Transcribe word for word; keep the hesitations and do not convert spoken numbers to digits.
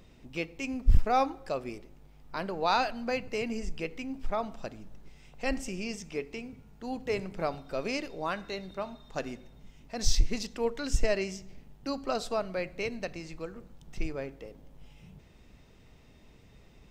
getting from Kabir, and one by ten he is getting from Farid. Hence he is getting two ten from Kabir, one ten from Farid. Hence his total share is two plus one by ten, that is equal to three by ten.